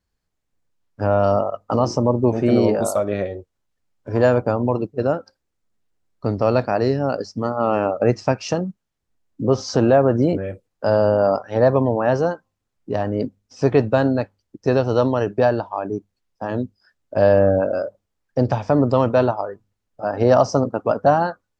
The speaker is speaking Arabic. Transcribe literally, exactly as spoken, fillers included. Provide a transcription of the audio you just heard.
آه، انا اصلا برضو ممكن نبقى في نبص عليها يعني. في لعبه كمان برضو كده، كنت اقول لك عليها، اسمها ريد فاكشن. بص اللعبه دي تمام. آه هي لعبه مميزه. يعني فكره بقى انك تقدر تدمر البيئه اللي حواليك، فاهم؟ آه انت حرفيا بتدمر البيئه اللي حواليك. فهي اصلا كانت وقتها